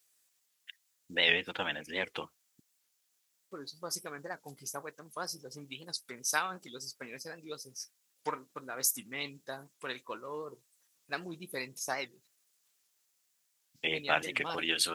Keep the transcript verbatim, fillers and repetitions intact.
Bebé, eso también es cierto. Por eso básicamente la conquista fue tan fácil. Los indígenas pensaban que los españoles eran dioses por, por la vestimenta, por el color. Eran muy diferentes a ellos. Eh, Venían parce, del qué mar. curioso